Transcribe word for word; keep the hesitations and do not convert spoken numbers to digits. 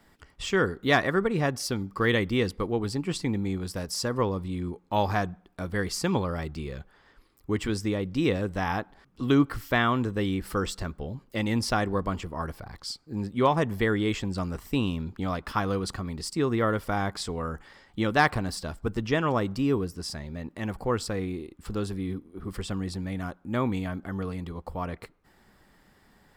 Sure. Yeah, everybody had some great ideas, but what was interesting to me was that several of you all had a very similar idea, which was the idea that Luke found the first temple, and inside were a bunch of artifacts. And you all had variations on the theme, you know, like Kylo was coming to steal the artifacts, or, you know, that kind of stuff. But the general idea was the same. And, and of course, I, for those of you who for some reason may not know me, I'm, I'm really into aquatic